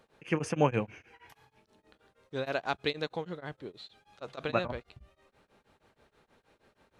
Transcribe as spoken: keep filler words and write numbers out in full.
que você morreu. Galera, aprenda como jogar Arpeus. Tá, tá aprendendo, Peck?